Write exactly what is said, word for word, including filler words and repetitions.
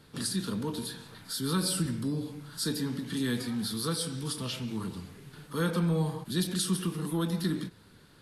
Предстоит работать, связать судьбу с этими предприятиями, связать судьбу с нашим городом. Поэтому здесь присутствуют руководители